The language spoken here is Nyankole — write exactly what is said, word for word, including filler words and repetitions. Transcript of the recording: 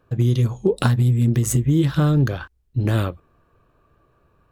abiireho abebembezi b'ihanga naaba